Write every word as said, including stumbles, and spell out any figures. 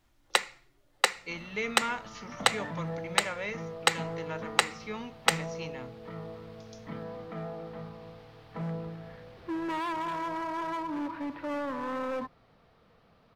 El lema surgió por primera vez durante la Revolución Tunecina.